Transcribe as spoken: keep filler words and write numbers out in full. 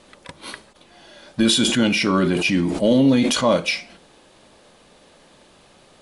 This is to ensure that you only touch